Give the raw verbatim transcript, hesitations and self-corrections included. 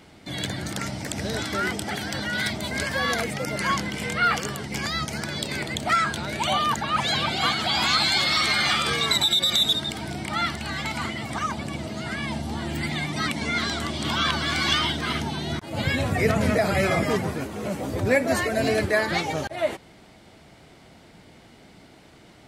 plate తీసుకోండి లేదంటే